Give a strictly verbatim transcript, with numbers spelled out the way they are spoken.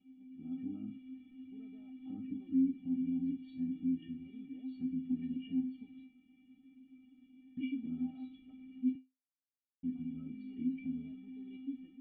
Lava, forty-three point one eight centimeters, seventeen inches. Fish glass, Northern Lights decal.